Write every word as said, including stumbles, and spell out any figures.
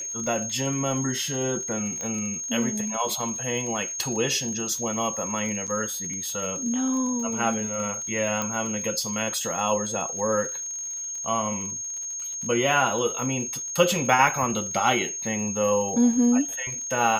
that gym membership and, and everything mm. else I'm paying, like tuition just went up at my university. So no. I'm having to, yeah, I'm having to get some extra hours at work. Um, but yeah, look, I mean, t- touching back on the diet thing though, mm-hmm. I think that